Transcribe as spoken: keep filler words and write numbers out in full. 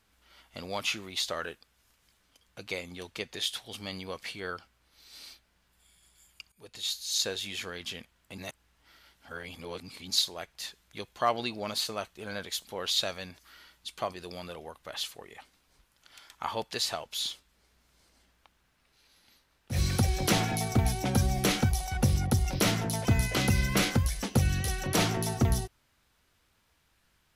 And once you restart it, again, you'll get this tools menu up here with this says user agent, and then hurry, no one can select. You'll probably want to select Internet Explorer seven. It's probably the one that'll work best for you. I hope this helps.